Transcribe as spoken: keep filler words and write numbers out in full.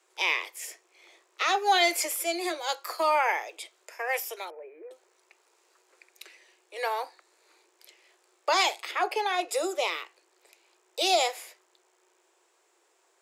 at. I wanted to send him a card personally, you know. But how can I do that if